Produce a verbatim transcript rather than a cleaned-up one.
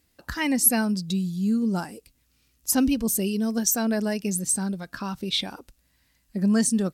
What kind of sounds do you like? Some people say, you know, the sound I like is the sound of a coffee shop. I can listen to a